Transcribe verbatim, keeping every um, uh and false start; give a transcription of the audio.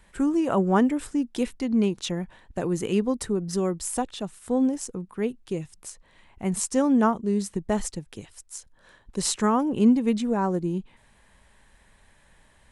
Truly a wonderfully gifted nature that was able to absorb such a fullness of great gifts and still not lose the best of gifts, the strong individuality